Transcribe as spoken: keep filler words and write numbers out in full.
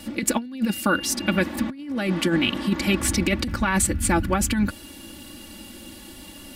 It's only the first of a three-leg journey he takes to get to class at Southwestern